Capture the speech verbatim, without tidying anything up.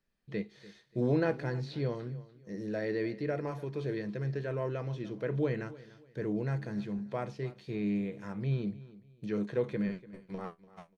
De- Hubo una canción, eh, la de Debí tirar más fotos, evidentemente ya lo hablamos y súper buena, pero hubo una canción, parce, que a mí, yo creo que me